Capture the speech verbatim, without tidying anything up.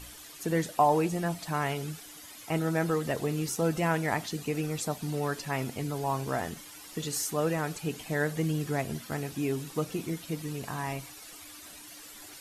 So there's always enough time. And remember that when you slow down, you're actually giving yourself more time in the long run. So just slow down, take care of the need right in front of you, look at your kids in the eye,